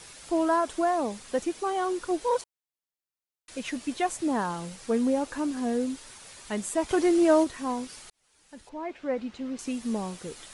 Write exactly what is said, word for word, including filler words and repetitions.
fall out well that if my uncle was, it should be just now, when we are come home, and settled in the old house, and quite ready to receive Margaret.